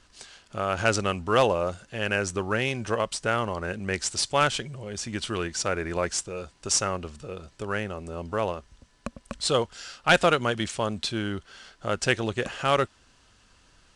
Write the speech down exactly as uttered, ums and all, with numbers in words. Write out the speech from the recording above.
uh, has an umbrella, and as the rain drops down on it and makes the splashing noise, he gets really excited. He likes the, the sound of the, the rain on the umbrella. So I thought it might be fun to uh, take a look at how to